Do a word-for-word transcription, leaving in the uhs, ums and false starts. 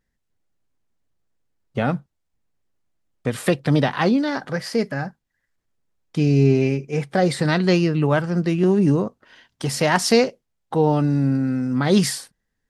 ¿Ya? Perfecto. Mira, hay una receta que es tradicional del lugar donde yo vivo, que se hace con maíz.